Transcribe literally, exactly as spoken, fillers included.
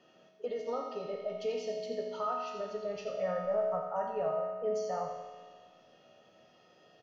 It is located adjacent to the posh residential area of Adyar in South.